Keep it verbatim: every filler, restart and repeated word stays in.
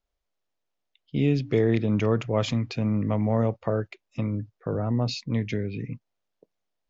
He is buried in George Washington Memorial Park in Paramus, New Jersey.